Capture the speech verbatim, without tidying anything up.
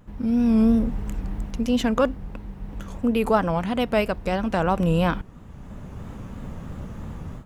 อืมจริงๆฉันก็คงดีกว่าเนาะถ้าได้ไปกับแกตั้งแต่รอบนี้อ่ะ